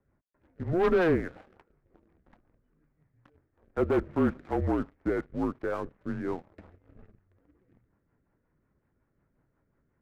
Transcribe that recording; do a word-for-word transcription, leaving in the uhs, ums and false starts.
Good morning! How'd that first homework set work out for you?